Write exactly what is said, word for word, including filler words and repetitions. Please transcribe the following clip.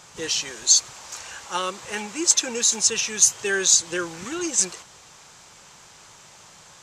issues. Um, and these two nuisance issues, there's there really isn't